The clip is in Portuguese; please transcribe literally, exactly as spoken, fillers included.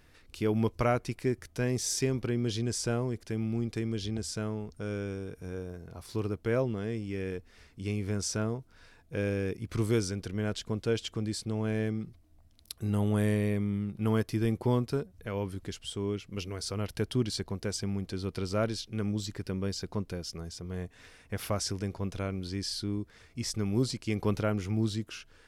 que é uma prática que tem sempre a imaginação e que tem muita imaginação uh, uh, à flor da pele, não é? e, a, e a invenção, uh, e por vezes em determinados contextos, quando isso não é, não, é, não é tido em conta, é óbvio que as pessoas, mas não é só na arquitetura, isso acontece em muitas outras áreas, na música também isso acontece, não é? Isso também é, é fácil de encontrarmos isso, isso na música e encontrarmos músicos